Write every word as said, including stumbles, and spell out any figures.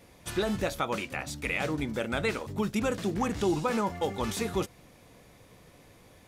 Plantas favoritas, crear un invernadero, cultivar tu huerto urbano o consejos